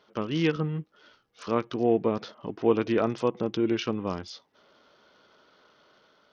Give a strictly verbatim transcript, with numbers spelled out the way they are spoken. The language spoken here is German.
reparieren?", fragt Robert, obwohl er die Antwort natürlich schon weiß.